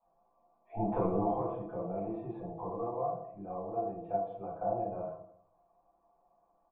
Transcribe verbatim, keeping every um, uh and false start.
Introdujo el psicoanálisis en Córdoba y la obra de Jacques Lacan en Argentina.